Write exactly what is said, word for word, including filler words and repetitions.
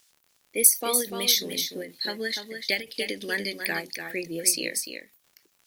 This followed Michelin, who had published a dedicated London guide the previous year.